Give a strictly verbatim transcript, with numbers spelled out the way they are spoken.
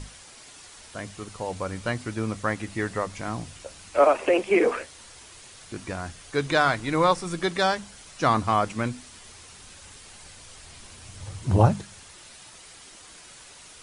Thanks for the call, buddy. Thanks for doing the Frankie Teardrop Challenge. Uh, thank you. Good guy. Good guy. You know who else is a good guy? John Hodgman. What?